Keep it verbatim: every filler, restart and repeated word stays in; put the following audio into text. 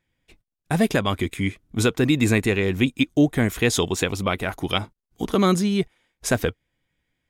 Avec la banque Q, vous obtenez des intérêts élevés et aucun frais sur vos services bancaires courants. Autrement dit, ça fait